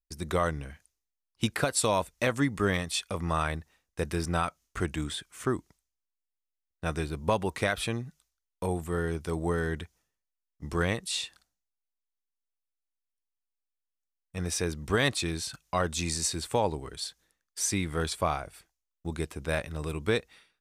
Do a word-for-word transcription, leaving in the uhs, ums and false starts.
is the gardener. He cuts off every branch of mine that does not produce fruit. Now there's a bubble caption over the word branch. And it says branches are Jesus' followers. See verse five. We'll get to that in a little bit.